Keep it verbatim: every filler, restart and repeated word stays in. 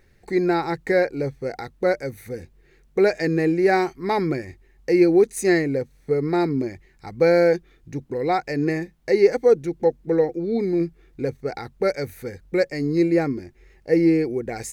Kuina ake le ƒe akpe eve kple enelia ma me eye wotiae le ƒe ma me abe dukplɔla ene eye eƒe dukpɔkplɔ wu nu le ƒe akpe eve kple enyilia me eye wòɖe asi